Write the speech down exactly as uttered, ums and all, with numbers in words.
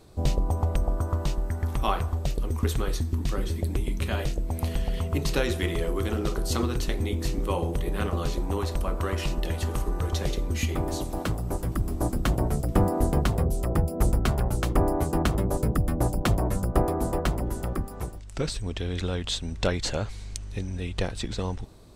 Hi, I'm Chris Mason from ProSig in the U K. In today's video we're going to look at some of the techniques involved in analysing noise and vibration data from rotating machines. First thing we'll do is load some data. In the D A T S example